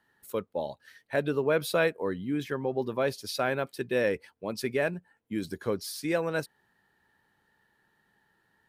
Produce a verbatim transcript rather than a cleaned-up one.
football. Head to the website or use your mobile device to sign up today. Once again, use the code C L N S.